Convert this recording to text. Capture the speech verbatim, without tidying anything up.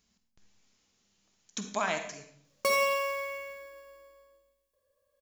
тупая ты